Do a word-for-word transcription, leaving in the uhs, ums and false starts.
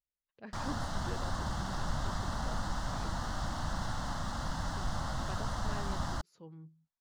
Da nutzen wir das in diesem Fall. Aber das mal jetzt so zum